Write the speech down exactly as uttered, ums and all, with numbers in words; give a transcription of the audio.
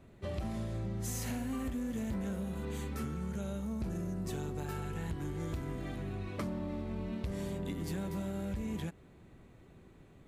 살으려며 불어오는 저 바람을 잊어버리라.